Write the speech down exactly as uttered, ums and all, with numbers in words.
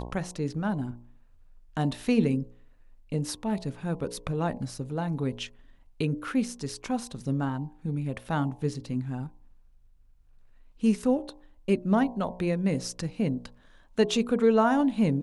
Presti's manner, and feeling, in spite of Herbert's politeness of language, increased distrust of the man whom he had found visiting her, he thought it might not be amiss to hint that she could rely on him